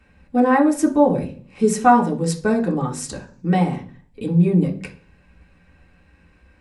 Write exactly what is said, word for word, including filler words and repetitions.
When I was a boy, his father was burgomaster, mayor, in Munich.